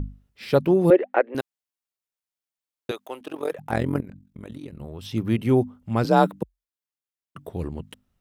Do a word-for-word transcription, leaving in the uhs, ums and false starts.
شتۄہُ وُہُر ادنان تہٕ کنُتٔرہ وُہُر ایمن ملی یَن اوس یہِ ویڈیو مذاق پٲٹھۍ کھولمُت۔